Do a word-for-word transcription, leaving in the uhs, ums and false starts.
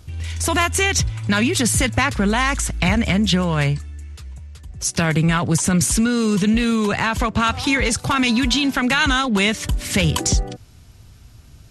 So that's it. Now you just sit back, relax, and enjoy. Starting out with some smooth, new Afropop, here is Kwame Eugene from Ghana with Fate.